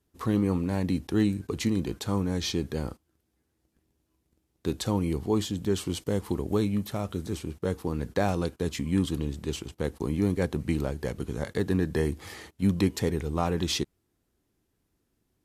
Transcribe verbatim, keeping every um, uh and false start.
Premium ninety-three, but you need to tone that shit down. The tone of your voice is disrespectful. The way you talk is disrespectful. And the dialect that you using is disrespectful. And you ain't got to be like that because at the end of the day, you dictated a lot of this shit.